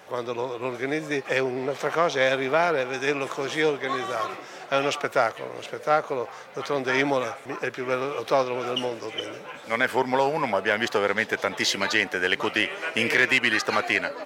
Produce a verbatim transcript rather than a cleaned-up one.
Quando lo, lo organizzi è un'altra cosa, è arrivare a vederlo così organizzato. È uno spettacolo, uno spettacolo, d'altronde Imola è il più bello autodromo del mondo. Quindi. Non è Formula uno, ma abbiamo visto veramente tantissima gente, delle code incredibili stamattina.